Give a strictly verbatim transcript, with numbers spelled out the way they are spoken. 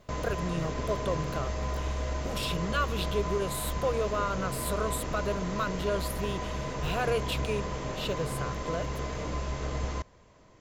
prvního potomka. Už navždy bude spojována s rozpadem manželství herečky šedesát let